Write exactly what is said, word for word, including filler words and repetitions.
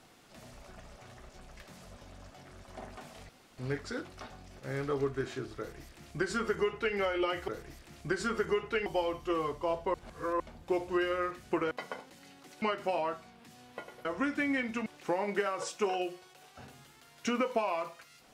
Mix it and our dish is ready. This is the good thing I like ready. This is the good thing about uh, copper uh, cookware. Put my pot, everything into from gas stove to the pot.